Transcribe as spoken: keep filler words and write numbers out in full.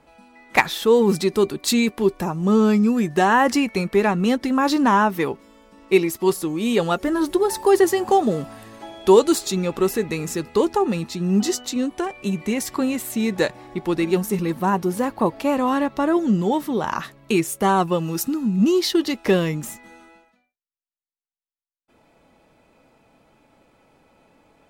Cachorros de todo tipo, tamanho, idade e temperamento imaginável. Eles possuíam apenas duas coisas em comum. Todos tinham procedência totalmente indistinta e desconhecida e poderiam ser levados a qualquer hora para um novo lar. Estávamos no nicho de cães.